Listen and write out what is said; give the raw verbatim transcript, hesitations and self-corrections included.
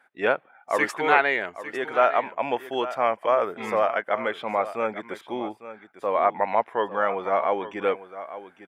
Yep. I six record, to nine a.m. Yeah, because I'm I'm a full time father, mm-hmm. so I, I make sure my son get to school. So I, my my program was I, I would get up